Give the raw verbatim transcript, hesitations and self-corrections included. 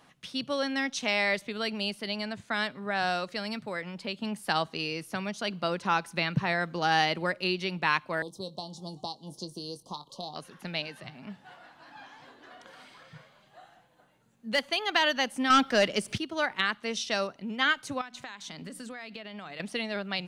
people in their chairs, people like me sitting in the front row, feeling important, taking selfies, so much like Botox, vampire blood. We're aging backwards. We have Benjamin Button's disease cocktails. It's amazing. The thing about it that's not good is people are at this show not to watch fashion. This is where I get annoyed. I'm sitting there with my